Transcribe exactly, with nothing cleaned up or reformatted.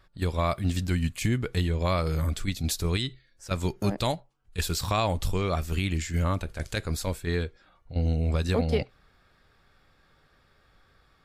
il y aura une vidéo YouTube et il y aura euh, un tweet, une story. Ça vaut ouais. autant et ce sera entre avril et juin, tac tac tac, comme ça on fait, on, on va dire. Okay. On,